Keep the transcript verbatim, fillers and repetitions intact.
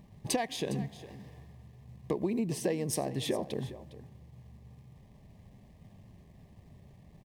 protection, but we need to stay inside the shelter.